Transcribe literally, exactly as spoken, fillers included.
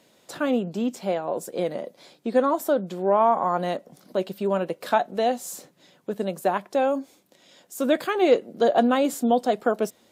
tiny details in it. You can also draw on it, like if you wanted to cut this with an X-Acto. So they're kind of a nice multi-purpose.